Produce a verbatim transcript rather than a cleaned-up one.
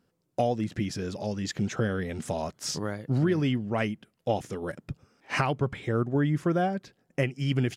all these pieces, all these contrarian thoughts, right. really right off the rip. How prepared were you for that? And even if